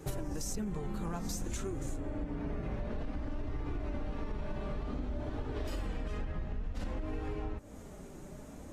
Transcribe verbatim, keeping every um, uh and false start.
The symbol corrupts the truth.